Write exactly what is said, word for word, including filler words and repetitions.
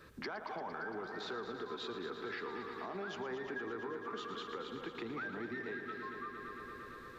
Jack Horner was the servant of a city official on his way to deliver a Christmas present to King Henry the Eighth.